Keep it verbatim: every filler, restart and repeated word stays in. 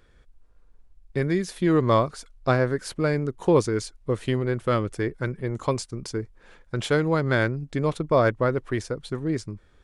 In these few remarks, I have explained the causes of human infirmity and inconstancy, and shown why men do not abide by the precepts of reason.